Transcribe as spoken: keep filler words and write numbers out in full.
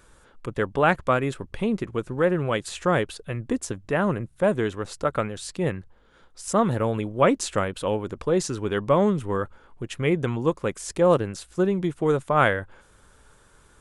but their black bodies were painted with red and white stripes, and bits of down and feathers were stuck on their skin. Some had only white stripes all over the places where their bones were, which made them look like skeletons flitting before the fire.